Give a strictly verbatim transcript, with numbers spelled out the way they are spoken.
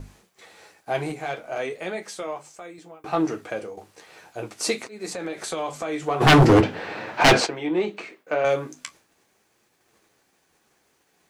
And he had a M X R Phase one hundred pedal, and particularly this M X R Phase one hundred had some unique um,